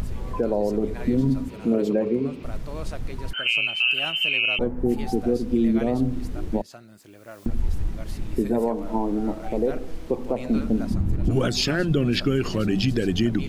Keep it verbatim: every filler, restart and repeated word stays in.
que la evolución no es ley. Para todas aquellas personas que han celebrado fiestas ilegales y están pensando en celebrar una fiesta ilegal sin licencia para realizar, imponiendo las sanciones. او از چند دانشگاه خارجی درجه